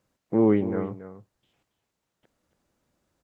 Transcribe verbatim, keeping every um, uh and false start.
Uy, no.